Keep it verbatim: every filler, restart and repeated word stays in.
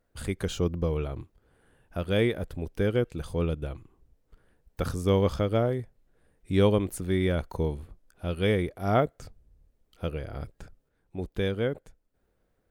הכי קשות בעולם. הרי את מותרת לכל אדם. תחזור אחריי, יורם צבי יעקב. הרי את, הרי את, מותרת